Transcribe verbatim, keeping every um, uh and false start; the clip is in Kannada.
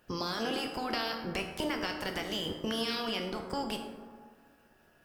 ಮಾನುಲಿ ಕೂಡ ಬೆಕ್ಕಿನ ಗಾತ್ರದಲ್ಲಿ ಮಿಯಾವ್ ಎಂದು ಕೂಗಿತು.